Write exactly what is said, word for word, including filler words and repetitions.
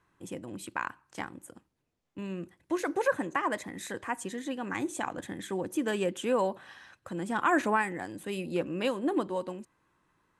一些东西吧，这样子。嗯，不是不是很大的城市，它其实是一个蛮小的城市，我记得也只有可能像二十万人，所以也没有那么多东西。